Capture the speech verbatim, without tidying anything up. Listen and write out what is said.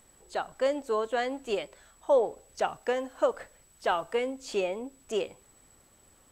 脚跟左转点，后脚跟 hook， 脚跟前点。